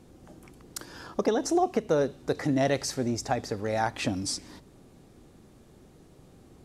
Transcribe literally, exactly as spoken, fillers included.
Okay, let's look at the, the kinetics for these types of reactions.